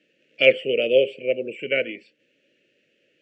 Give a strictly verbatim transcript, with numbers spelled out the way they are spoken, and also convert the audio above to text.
Els oradors revolucionaris.